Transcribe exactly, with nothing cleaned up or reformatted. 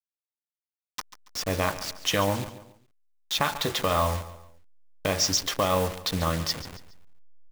So that's John chapter twelve, verses twelve to nineteen.